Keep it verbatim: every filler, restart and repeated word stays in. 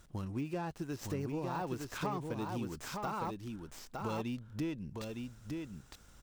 When we got to the stable, I was confident he would stop, he would stop, but he didn't. But he didn't.